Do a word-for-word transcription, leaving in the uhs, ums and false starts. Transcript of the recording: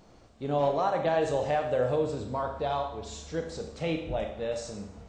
You know, a lot of guys will have their hoses marked out with strips of tape like this, and